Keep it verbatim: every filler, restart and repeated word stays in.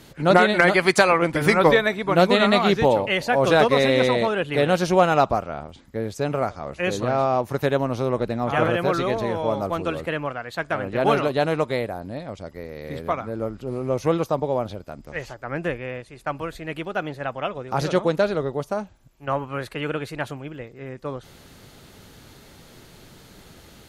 No, no, tiene, no hay no, que fichar a los veinticinco. No tienen equipo. No ninguno, tienen ¿no? equipo. Exacto, o sea, todos que, ellos son jugadores libres. Que no se suban a la parra, que estén rajados. Que ya es. ofreceremos nosotros lo que tengamos ya que ofrecer si quieren seguir jugando al cuánto fútbol. Les queremos dar, exactamente. Bueno, ya, bueno. no es lo, ya no es lo que eran, ¿eh? O sea que los, los sueldos tampoco van a ser tantos. Exactamente, que si están por, sin equipo también será por algo. Digo ¿Has yo, hecho ¿no? cuentas de lo que cuesta? No, pues es que yo creo que es inasumible, eh, todos.